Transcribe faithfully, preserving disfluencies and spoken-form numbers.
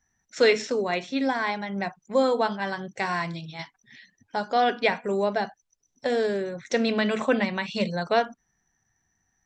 สวยๆที่ลายมันแบบเวอร์วังอลังการอย่างเงี้ยแล้วก็อยากรู้ว่าแบบเออจะมีมนุษย์คนไหนมาเห็นแล้วก็